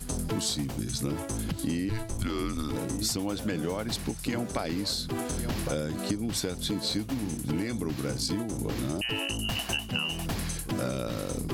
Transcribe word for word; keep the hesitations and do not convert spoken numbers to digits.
possíveis, né? E uh, são as melhores porque é um país uh, que, num certo sentido, lembra o Brasil, né? Uh,